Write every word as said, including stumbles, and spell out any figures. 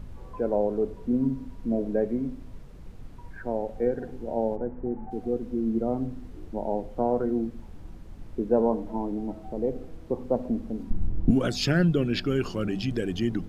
جلال الدین مولوی، شاعر و عارف بزرگ ایران و آثار او به زبان‌های مختلف صحبت می‌کنیم. او از چند دانشگاه خارجی درجه دکترا